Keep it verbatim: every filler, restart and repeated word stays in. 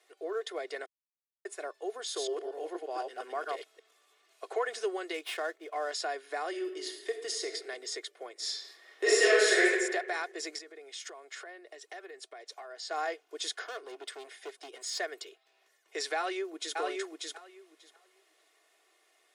in order to identify assets that are oversold or overbought in the market. According to the one-day chart, the R S I value is fifty-six ninety-six points. This demonstrates that StepApp is exhibiting a strong trend as evidenced by its R S I, which is currently between fifty and seventy. His value, which is going to, which is